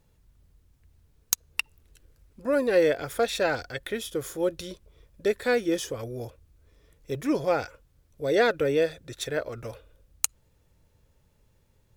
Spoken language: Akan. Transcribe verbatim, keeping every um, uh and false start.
Bronya yɛ afahyɛ a Akristofoɔ di de ka Yesu awoɔ. Ɛduru hɔ a, wɔyɛ adɔyɛ de kyerɛ ɔdɔ.